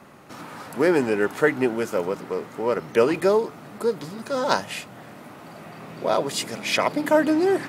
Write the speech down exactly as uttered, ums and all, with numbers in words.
Women that are pregnant with a, what, what, a billy goat? Good gosh. Wow, what, she got a shopping cart in there?